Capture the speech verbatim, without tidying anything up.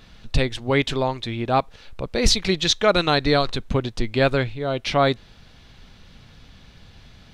It takes way too long to heat up, but basically just got an idea how to put it together. Here I tried